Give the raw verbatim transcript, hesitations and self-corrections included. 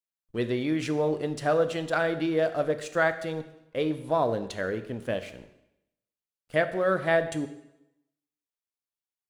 with the usual intelligent idea of extracting a voluntary confession. Kepler had to